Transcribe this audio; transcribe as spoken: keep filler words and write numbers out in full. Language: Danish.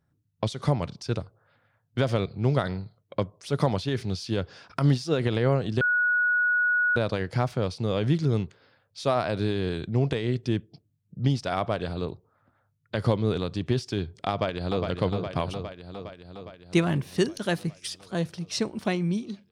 og så kommer det til dig. I hvert fald nogle gange. Og så kommer chefen og siger, jamen I sidder ikke og laver, I laver der og drikker kaffe og sådan noget. Og i virkeligheden, så er det nogle dage det meste arbejde, jeg har lavet, er kommet, eller det bedste arbejde, jeg har lavet, er kommet i pausen. Det var en fed refleks- refleksion fra Emil.